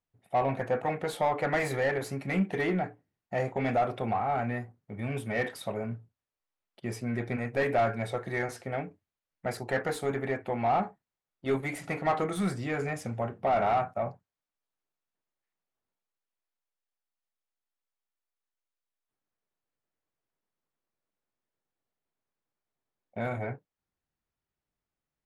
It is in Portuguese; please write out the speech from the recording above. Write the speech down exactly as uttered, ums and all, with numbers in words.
Falam que até para um pessoal que é mais velho, assim, que nem treina, é recomendado tomar, né? Eu vi uns médicos falando que, assim, independente da idade, não é só criança que não, mas qualquer pessoa deveria tomar. E eu vi que você tem que tomar todos os dias, né? Você não pode parar, tal. Aham.